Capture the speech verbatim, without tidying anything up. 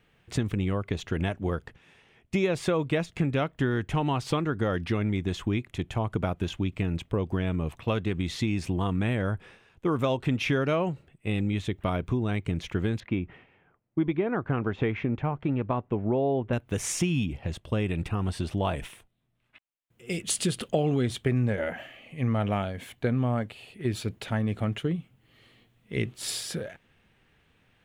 Symphony Orchestra Network. D S O guest conductor Thomas Sondergaard joined me this week to talk about this weekend's program of Claude Debussy's La Mer, the Ravel Concerto, and music by Poulenc and Stravinsky. We began our conversation talking about the role that the sea has played in Thomas's life. It's just always been there in my life. Denmark is a tiny country. It's